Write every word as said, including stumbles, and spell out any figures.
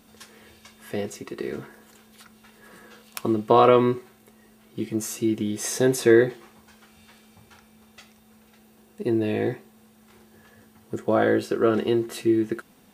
fancy to do. On the bottom you can see the sensor in there with wires that run into the